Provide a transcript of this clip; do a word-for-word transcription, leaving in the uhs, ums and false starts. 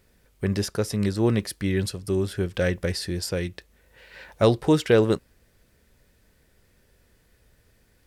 when discussing his own experience of those who have died by suicide. I will post relevant